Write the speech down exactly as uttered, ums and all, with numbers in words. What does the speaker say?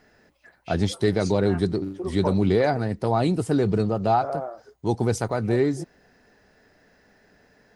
A gente teve agora o dia, do, o dia da Mulher, né? Então, ainda celebrando a data, vou conversar com a Deise.